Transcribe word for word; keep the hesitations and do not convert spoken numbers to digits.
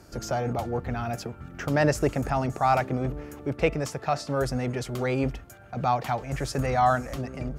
It's excited about working on it. It's a tremendously compelling product, and we've, we've taken this to customers and they've just raved about how interested they are in, in, in